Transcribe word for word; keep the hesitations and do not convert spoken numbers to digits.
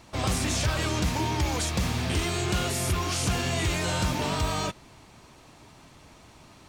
освещают путь и на суше, и на море.